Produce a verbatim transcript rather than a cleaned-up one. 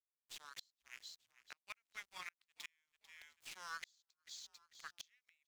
first, first. And what if we wanted to do, do first for Jimmy,